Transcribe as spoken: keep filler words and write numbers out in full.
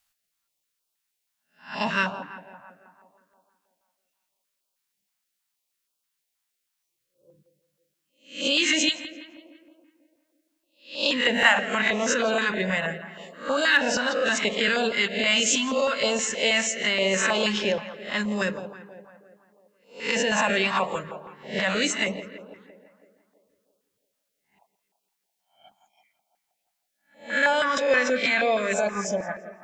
Sí, sí, sí. Intentar, porque no se logra la primera. Una de las razones por las que quiero el, el Play cinco es, es eh, Silent Hill, el nuevo, que se desarrolla en Japón. ¿Ya lo viste? Nada más por eso quiero esa consola.